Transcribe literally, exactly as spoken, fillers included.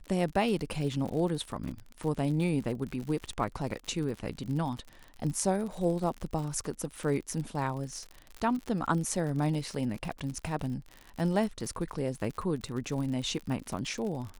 They obeyed occasional orders from him, for they knew they would be whipped by Claggett Chew if they did not, and so hauled up the baskets of fruits and flowers, dumped them unceremoniously in the captain's cabin, and left as quickly as they could to rejoin their shipmates on shore.